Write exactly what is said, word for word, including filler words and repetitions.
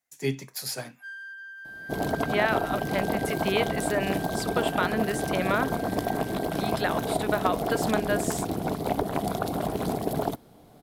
tätig zu sein. Ja, Authentizität ist ein super spannendes Thema. Wie glaubst du überhaupt, dass man das